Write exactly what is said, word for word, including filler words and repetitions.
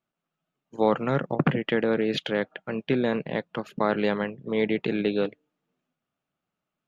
Warner operated a racetrack until an Act of Parliament made it illegal.